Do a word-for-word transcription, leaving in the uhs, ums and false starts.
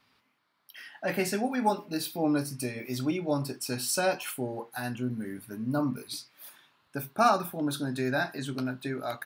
Okay, so what we want this formula to do is we want it to search for and remove the numbers. The part of the formula that's going to do that is we're going to do our